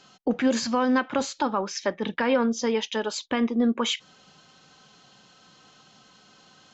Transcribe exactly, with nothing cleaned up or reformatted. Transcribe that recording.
Upiór zwolna prostował swe drgające jeszcze rozpędnym pośpiechu